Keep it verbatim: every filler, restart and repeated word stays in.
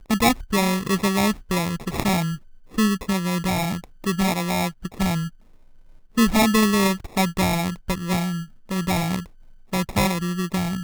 A death blow is a love blow to sin, who to they dared, did not alive pretend. Who had they lived had died, but then they died, vitality began.